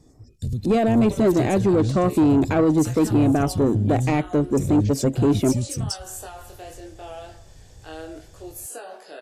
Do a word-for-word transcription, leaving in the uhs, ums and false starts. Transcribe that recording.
Yeah, that makes sense. And as you were talking, I was just thinking about the, the act of the sanctification. Miles south of Edinburgh, um, called Selkirk.